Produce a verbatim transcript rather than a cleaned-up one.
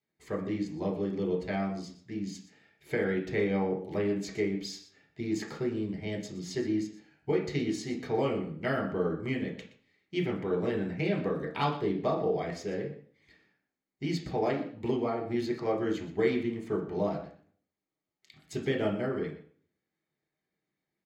from these lovely little towns, these fairy tale landscapes, these clean, handsome cities. Wait till you see Cologne, Nuremberg, Munich, even Berlin and Hamburg. Out they bubble, I say. These polite, blue-eyed music lovers raving for blood. It's a bit unnerving.